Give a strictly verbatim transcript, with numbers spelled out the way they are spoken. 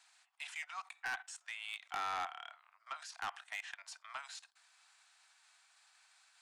If you look at the uh, most applications, most